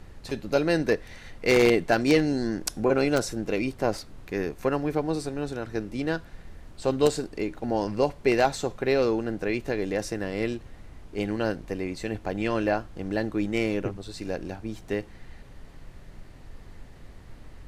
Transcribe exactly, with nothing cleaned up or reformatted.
Sí, totalmente. Eh, también, bueno, hay unas entrevistas que fueron muy famosas, al menos en Argentina. Son dos, eh, como dos pedazos, creo, de una entrevista que le hacen a él en una televisión española, en blanco y negro. No sé si la- las viste.